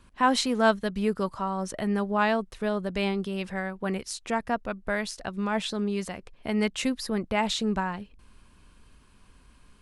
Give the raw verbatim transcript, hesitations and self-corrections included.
How she loved the bugle calls and the wild thrill the band gave her when it struck up a burst of martial music and the troops went dashing by.